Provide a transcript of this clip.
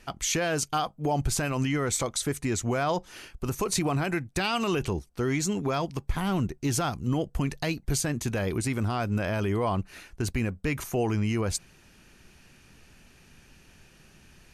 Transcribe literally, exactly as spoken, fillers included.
Up shares up one percent on the Euro Stoxx fifty as well, but the F T S E one hundred down a little. The reason? Well, the pound is up zero point eight percent today. It was even higher than that earlier on. There's been a big fall in the U S